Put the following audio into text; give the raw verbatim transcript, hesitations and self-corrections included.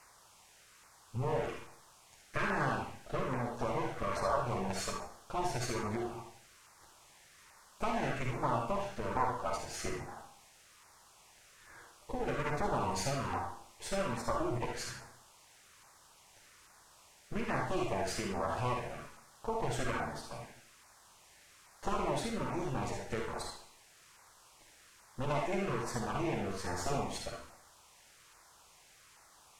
Moi! Tänään tervetuloa rohkeassa ohjelmassa kanssasi on Juha. Tänäänkin Jumala tahtoo rohkaista sinua. Kuule minun Jumalan sanaa psalmista yhdeksän. Minä kiitän sinua, Herra, koko sydämestäni. Tarvon sinun ihmeiset tekosi. Minä iloitsen ja hienoitsen sinusta.